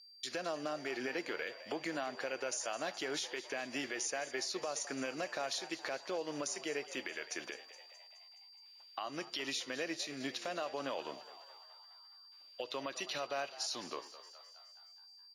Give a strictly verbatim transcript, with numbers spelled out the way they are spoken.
Meteorolojiden alınan verilere göre, bugün Ankara'da sağanak yağış beklendiği ve sel ve su baskınlarına karşı dikkatli olunması gerektiği belirtildi. Anlık gelişmeler için lütfen abone olun. Otomatik Haber sundu.